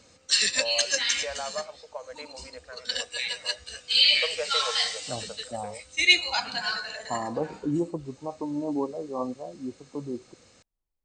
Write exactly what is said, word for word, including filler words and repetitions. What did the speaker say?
और इसके अलावा हमको कॉमेडी मूवी देखना भी बहुत पसंद है। तुम कैसे हो? हाँ बस ये सब जितना तुमने बोला जॉनरा ये सब तो देखते